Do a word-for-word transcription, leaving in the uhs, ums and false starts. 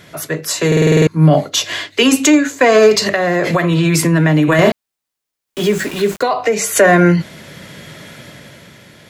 That's a bit too much. These do fade uh, when you're using them anyway. You've, you've got this um,